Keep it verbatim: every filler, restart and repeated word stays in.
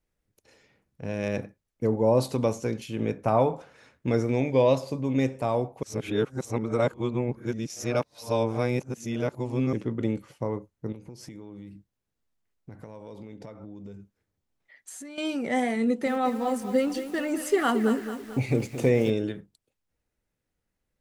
Eu gosto bastante de metal, mas eu não gosto do metal com exagero, que são quando ele se só vai assim, ele no eu brinco, falo, eu não consigo ouvir naquela voz muito aguda. Sim, é, ele tem uma voz bem diferenciada. Ele tem, ele